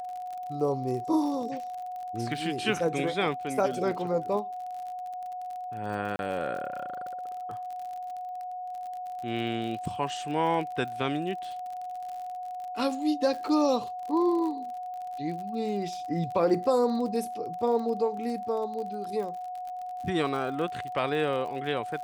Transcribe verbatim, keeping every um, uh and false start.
Non mais... Oh Parce mais que je suis turc, donc j'ai un peu une gueule. Ça a duré combien de temps? Euh... Hmm, franchement, peut-être vingt minutes. Ah oui, d'accord. Oh et wesh. Et il parlait pas un mot d'esp... pas un mot d'anglais, pas un mot de rien. Si, il y en a l'autre, il parlait euh, anglais. En fait,